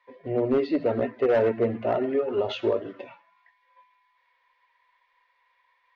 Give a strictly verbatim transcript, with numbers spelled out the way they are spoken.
non esita a mettere a repentaglio la sua vita.